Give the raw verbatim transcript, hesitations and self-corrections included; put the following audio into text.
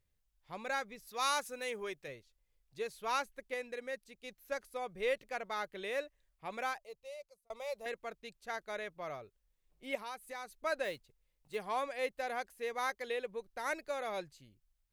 हमरा विश्वास नहि होइत अछि जे स्वास्थ्य केन्द्रमे चिकित्सकसँ भेँट करबाक लेल हमरा एतेक समय धरि प्रतीक्षा करय पड़ल! ई हास्यास्पद अछि जे हम एहि तरहक सेवाक लेल भुगतान कऽ रहल छी।